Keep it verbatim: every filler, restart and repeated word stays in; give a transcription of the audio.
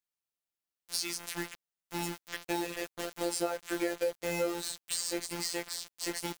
Season three. It was I forget the news. sixty-six, sixty.